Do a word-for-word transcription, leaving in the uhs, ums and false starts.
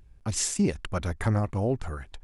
I see it, but I cannot alter it.